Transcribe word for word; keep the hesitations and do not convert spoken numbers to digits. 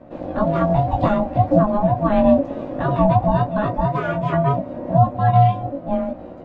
Ông Long này nó chạy trước phòng ông ở ngoài này, ông này nó mở mở cửa ra cái ông ấy rút vô đây. Dạ.